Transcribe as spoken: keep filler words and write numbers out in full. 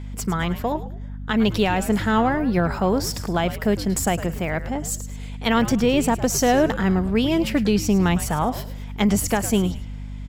It's Mindful. I'm Nikki Eisenhower, your host, life coach, and psychotherapist. And on today's episode, I'm reintroducing myself and discussing